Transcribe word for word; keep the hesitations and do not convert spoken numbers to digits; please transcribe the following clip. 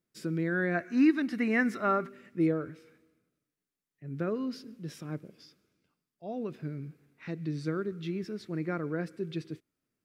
Samaria, even to the ends of the earth. And those disciples, all of whom had deserted Jesus when he got arrested just a